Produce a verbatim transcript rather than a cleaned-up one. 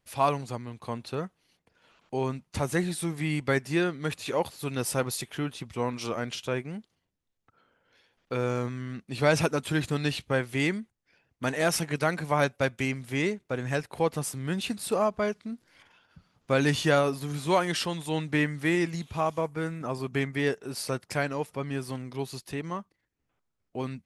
Erfahrung sammeln konnte. Und tatsächlich, so wie bei dir, möchte ich auch so in der Cybersecurity-Branche einsteigen. Ähm, ich weiß halt natürlich noch nicht bei wem. Mein erster Gedanke war halt bei B M W, bei den Headquarters in München zu arbeiten, weil ich ja sowieso eigentlich schon so ein B M W-Liebhaber bin. Also B M W ist halt klein auf bei mir so ein großes Thema. Und